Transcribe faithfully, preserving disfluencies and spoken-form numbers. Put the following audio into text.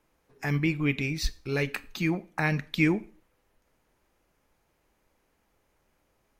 Ambiguities like Q and Q